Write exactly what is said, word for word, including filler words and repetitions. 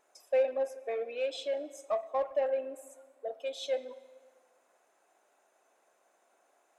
Famous variations of Hotelling's location